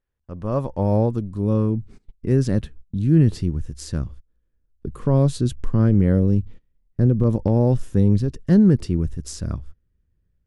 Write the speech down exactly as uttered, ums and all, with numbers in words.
Above all, the globe is at unity with itself. The cross is primarily and above all things at enmity with itself.